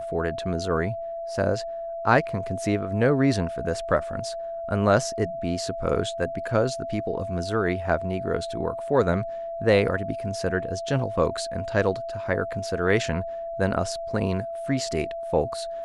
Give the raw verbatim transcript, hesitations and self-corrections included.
forwarded to Missouri, says, "I can conceive of no reason for this preference, unless it be supposed that because the people of Missouri have Negroes to work for them, they are to be considered as gentlefolks entitled to higher consideration than us plain Free State folks,